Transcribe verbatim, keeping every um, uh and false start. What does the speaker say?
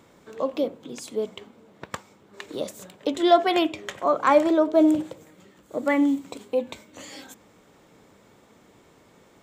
Okay, please wait. Yes, it will open it. Oh, I will open it. Open it.